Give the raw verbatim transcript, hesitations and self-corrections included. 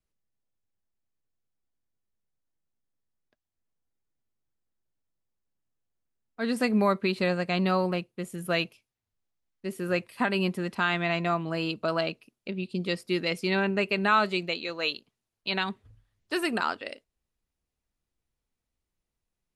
Or just like more appreciative. Like I know like this is like this is like cutting into the time and I know I'm late, but like if you can just do this, you know, and like acknowledging that you're late, you know? Just acknowledge it.